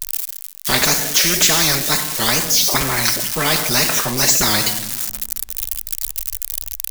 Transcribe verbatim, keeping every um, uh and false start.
I got two giant black brights on my right leg from left side.